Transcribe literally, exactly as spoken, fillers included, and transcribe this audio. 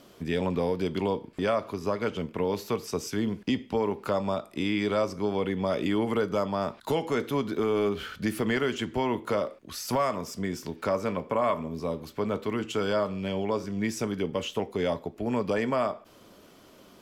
Dijelom da ovdje je bilo jako zagađen prostor sa svim i porukama i razgovorima i uvredama. Koliko je tu uh, difamirajućih poruka u stvarnom smislu, kazneno-pravnom za gospodina Turudića, ja ne ulazim, nisam vidio baš toliko jako puno. Da ima